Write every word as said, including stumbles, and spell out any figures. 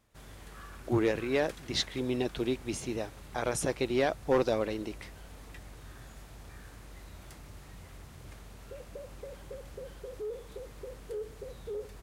Gure herria diskriminaturik bizi da, arrazakeria hor da oraindik.